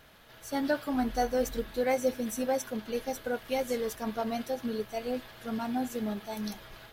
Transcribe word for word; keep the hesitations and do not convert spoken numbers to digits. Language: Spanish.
Se han documentado estructuras defensivas complejas propias de los campamentos militares romanos de montaña.